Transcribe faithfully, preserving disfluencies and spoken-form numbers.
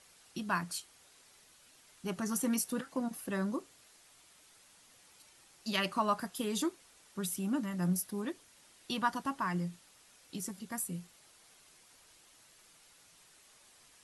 e bate. Depois você mistura com o frango. E aí coloca queijo por cima, né, da mistura. E batata palha. Isso é fricassê.